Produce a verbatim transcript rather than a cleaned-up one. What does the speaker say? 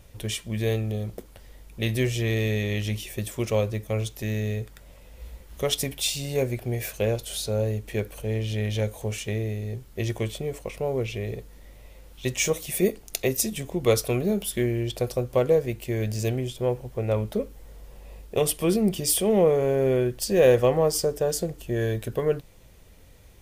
Toi, Shippuden, les deux, j'ai j'ai kiffé de fou. J'ai regardé quand j'étais quand j'étais petit avec mes frères, tout ça. Et puis après, j'ai j'ai accroché et, et j'ai continué. Franchement, ouais, j'ai j'ai toujours kiffé. Et tu sais, du coup, bah, ça tombe bien parce que j'étais en train de parler avec euh, des amis justement à propos de Naruto. Et on se posait une question, euh, tu sais, euh, vraiment assez intéressante que, que pas mal